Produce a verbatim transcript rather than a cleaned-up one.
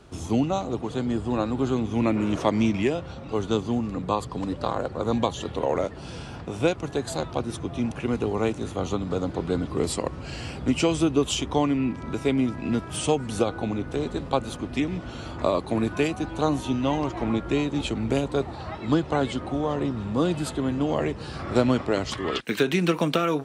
Dhuna, dhe kur themi dhuna, nuk është dhuna në një familje, por është dhe dhunë në bazë komunitare, edhe në bazë shtetërore. Dhe për te kësaj pa diskutim, krimet e urrejtjes vazhdojnë të bëhen problemi kryesor. Në qoftë se do të shikonim, le themi, në sobza komunitetin, pa diskutim, komuniteti transgjinor është komuniteti që mbetet më i paragjykuari, më i diskriminuari dhe më i përjashtuar. Në këtë ditë ndërkombëtare